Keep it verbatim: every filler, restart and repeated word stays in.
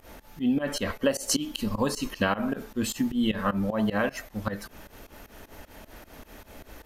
Une matière plastique recyclable peut subir un broyage pour être